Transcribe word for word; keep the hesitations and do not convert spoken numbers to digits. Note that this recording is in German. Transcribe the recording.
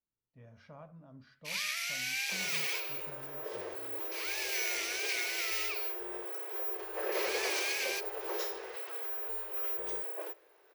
Der Schaden am Stoff kann zügig repariert werden.